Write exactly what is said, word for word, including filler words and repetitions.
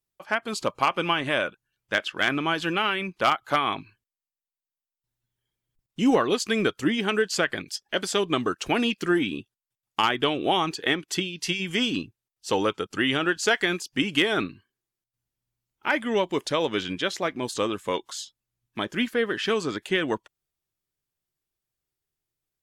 happens to pop in my head. That's randomizer nine dot com. You are listening to three hundred seconds, episode number twenty-three. I don't want empty T V, so let the three hundred seconds begin. I grew up with television just like most other folks. My three favorite shows as a kid were